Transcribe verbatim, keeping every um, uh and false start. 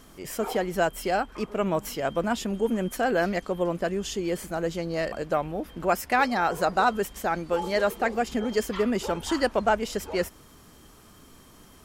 Socjalizacja i promocja, bo naszym głównym celem jako wolontariuszy jest znalezienie domów, głaskania, zabawy z psami, bo nieraz tak właśnie ludzie sobie myślą, przyjdę, pobawię się z pieskiem.